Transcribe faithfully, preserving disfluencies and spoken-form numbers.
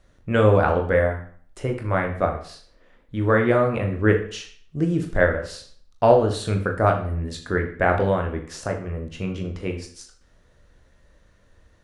No, Albert, take my advice. You are young and rich. Leave Paris. All is soon forgotten in this great Babylon of excitement and changing tastes.